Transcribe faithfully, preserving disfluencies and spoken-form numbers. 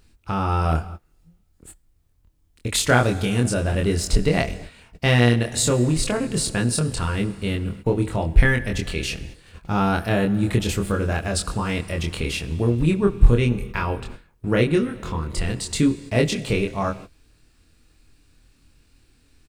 uh, extravaganza that it is today. And so we started to spend some time in what we call parent education. Uh, and you could just refer to that as client education, where we were putting out regular content to educate our